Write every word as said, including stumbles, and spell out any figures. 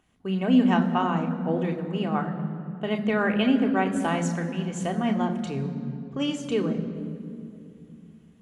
We know you have five, older than we are, but if there are any the right size for me to send my love to, please do it.